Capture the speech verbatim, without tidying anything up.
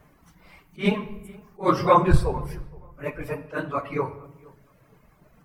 e o João de Souza, representando aqui o